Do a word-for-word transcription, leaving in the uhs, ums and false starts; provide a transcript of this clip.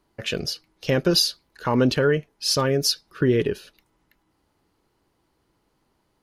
sections: Campus, Commentary, Science, Creative.